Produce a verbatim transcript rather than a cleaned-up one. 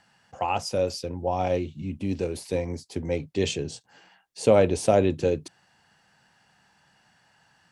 process and why you do those things to make dishes. So I decided to